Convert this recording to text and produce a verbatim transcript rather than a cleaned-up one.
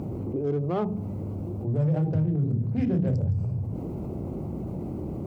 Mais heureusement, vous avez entendu notre cri de détresse.